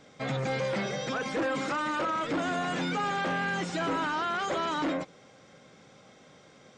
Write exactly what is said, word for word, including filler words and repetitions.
وتخاف البشر